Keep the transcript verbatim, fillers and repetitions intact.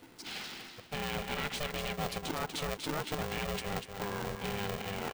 and actually being able to talk to it, talk to the manager, um, and, and